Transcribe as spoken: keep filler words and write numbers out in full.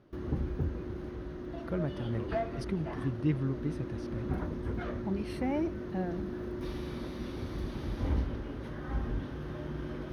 École maternelle, est-ce que vous pouvez développer cet aspect? En effet, euh,